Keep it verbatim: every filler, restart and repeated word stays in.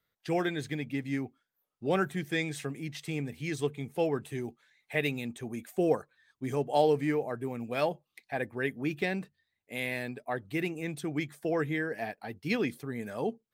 Jordan is going to give you one or two things from each team that he is looking forward to heading into week four. We hope all of you are doing well, had a great weekend, and are getting into week four here at ideally three and oh.